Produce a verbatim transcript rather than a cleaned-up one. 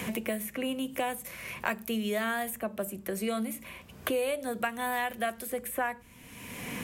prácticas clínicas, actividades, capacitaciones que nos van a dar datos exactos